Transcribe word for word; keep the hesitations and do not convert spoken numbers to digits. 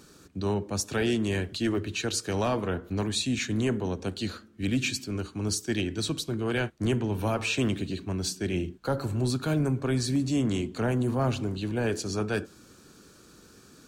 До построения Киево-Печерской лавры на Руси еще не было таких величественных монастырей. Да, собственно говоря, не было вообще никаких монастырей. Как в музыкальном произведении крайне важным является задать